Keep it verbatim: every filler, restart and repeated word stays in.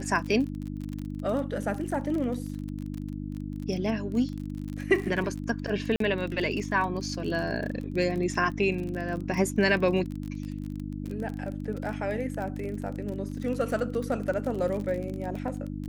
ساعتين؟ اه بتبقى ساعتين ساعتين ونص. يا لهوي، ده انا بستكتر الفيلم لما بلاقيه ساعة ونص ولا يعني ساعتين، أنا بحس ان انا بموت. لا بتبقى حوالي ساعتين ساعتين ونص، في مسلسلات توصل لثلاثة الا ربع يعني على حسب.